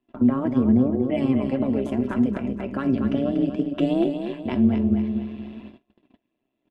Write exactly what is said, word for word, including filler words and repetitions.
Đó thì muốn ra một cái bao bì sản phẩm thì bạn phải có những cái thiết kế đặng bạn